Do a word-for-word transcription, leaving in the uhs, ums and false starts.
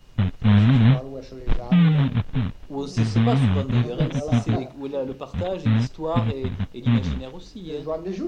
Ou c'est pas souvent d'ailleurs, c'est le partage et l'histoire et, et l'imaginaire aussi. Hein.